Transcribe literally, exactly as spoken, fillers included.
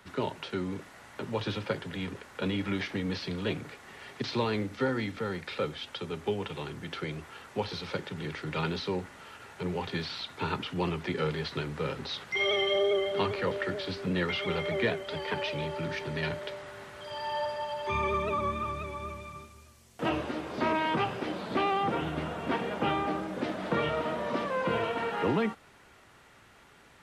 got to what is effectively an evolutionary missing link. It's lying very, very close to the borderline between what is effectively a true dinosaur and what is perhaps one of the earliest known birds. Archaeopteryx is the nearest we'll ever get to catching evolution in the act. The link